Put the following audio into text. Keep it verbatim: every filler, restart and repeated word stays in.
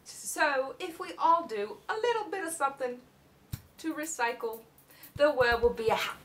So if we all do a little bit of something to recycle, the world will be a